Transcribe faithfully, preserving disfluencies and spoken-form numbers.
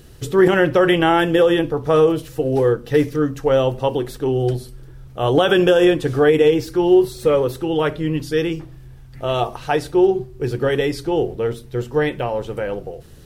There's three hundred thirty-nine million dollars proposed for K through twelve public schools, uh, eleven million dollars to grade A schools. So a school like Union City uh, High School is a grade A school. There's there's grant dollars available.